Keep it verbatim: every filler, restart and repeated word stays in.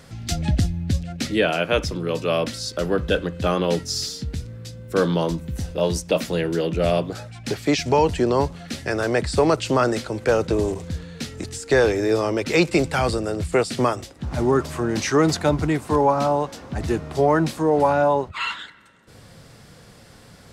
Yeah, I've had some real jobs. I worked at McDonald's for a month. That was definitely a real job. The fish boat, you know, and I make so much money compared to, it's scary, you know, I make eighteen thousand in the first month. I worked for an insurance company for a while. I did porn for a while.